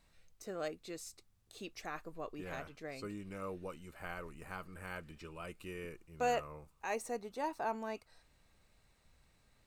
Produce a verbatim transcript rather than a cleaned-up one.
to like just keep track of what we yeah, had to drink. So you know what you've had, what you haven't had. Did you like it? You but know. I said to Jeff, I'm like,